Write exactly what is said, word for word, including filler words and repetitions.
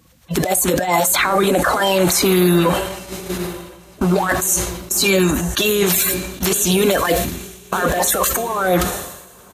the best of the best, how are we going to claim to want to give this unit like our best foot forward